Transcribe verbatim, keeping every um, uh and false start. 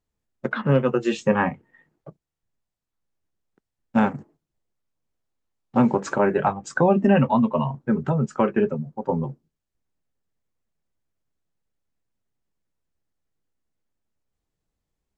髪の形してない。うん。何個使われてる、あ、使われてないのもあんのかな。でも多分使われてると思う、ほとんど。